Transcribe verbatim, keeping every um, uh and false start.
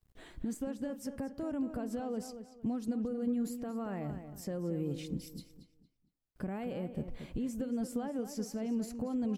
наслаждаться которым, казалось, можно было не уставая целую вечность. Край этот издавна славился своим исконным